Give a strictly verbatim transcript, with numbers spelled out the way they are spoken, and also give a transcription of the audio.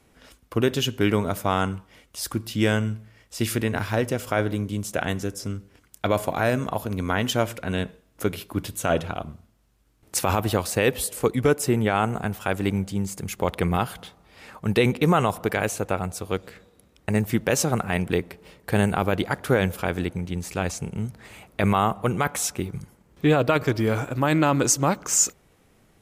Politische Bildung erfahren, diskutieren, sich für den Erhalt der Freiwilligendienste einsetzen, aber vor allem auch in Gemeinschaft eine wirklich gute Zeit haben. Zwar habe ich auch selbst vor über zehn Jahren einen Freiwilligendienst im Sport gemacht und denke immer noch begeistert daran zurück. Einen viel besseren Einblick können aber die aktuellen Freiwilligendienstleistenden Emma und Max geben. Ja, danke dir. Mein Name ist Max.